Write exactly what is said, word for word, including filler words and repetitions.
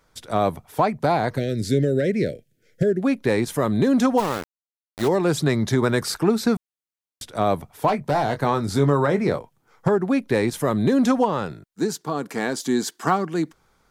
of Fight Back on Zoomer Radio. Heard weekdays from noon to one. You're listening to an exclusive of Fight Back on Zoomer Radio. Heard weekdays from noon to one. This podcast is proudly